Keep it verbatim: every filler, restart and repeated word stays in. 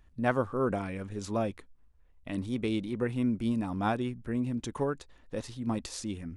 Never heard I of his like. And he bade Ibrahim bin al-Mahdi bring him to court, that he might see him.